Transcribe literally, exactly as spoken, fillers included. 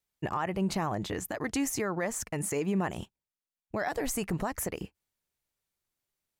and auditing challenges that reduce your risk and save you money. Where others see complexity,